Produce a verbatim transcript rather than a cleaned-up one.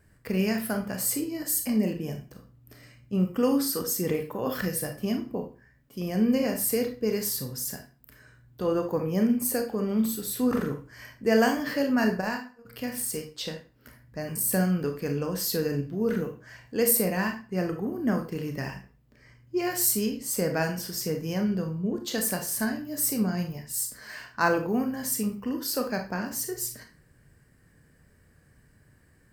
Crea fantasías en el viento. Incluso si recoges a tiempo, tiende a ser perezosa. Todo comienza con un susurro del ángel malvado que acecha, pensando que el ocio del burro le será de alguna utilidad. Y así se van sucediendo muchas hazañas y mañas, algunas incluso capaces